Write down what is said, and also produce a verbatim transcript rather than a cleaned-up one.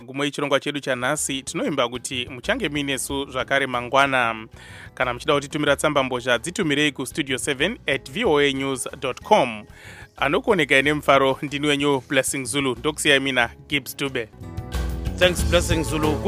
Gumo ichirongwa chedu chanhasi tinoimba kuti muchange minesu zvakare mangwana. Kana muchida kutitumira tsamba mbozha dzitumirei ku studio seven at voa news dot com. Anokuoneka ine mufaro ndini wenyu Blessing Zulu. Ndokusiyai mina Gibbs Dube. Thanks Blessing Zulu.